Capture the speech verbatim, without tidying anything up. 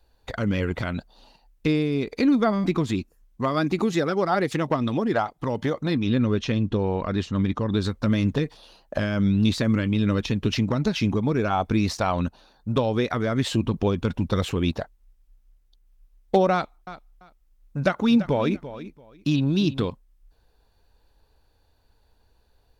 American. E, e lui va avanti così, va avanti così a lavorare fino a quando morirà proprio nel millenovecento, adesso non mi ricordo esattamente, ehm, mi sembra nel millenovecentocinquantacinque, morirà a Princeton, dove aveva vissuto poi per tutta la sua vita. Ora, da qui in poi, il mito